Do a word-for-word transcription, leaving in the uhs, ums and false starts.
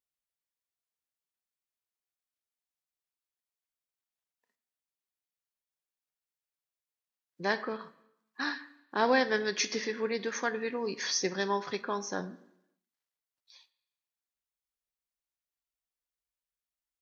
D'accord. Ah, ah ouais, même tu t'es fait voler deux fois le vélo. Il- C'est vraiment fréquent ça.